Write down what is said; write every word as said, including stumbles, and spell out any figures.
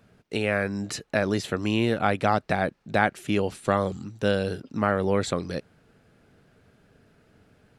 And at least for me, I got that that feel from the Myra Lore song that